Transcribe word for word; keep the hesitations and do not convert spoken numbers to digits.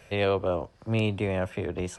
video about me doing a few of these.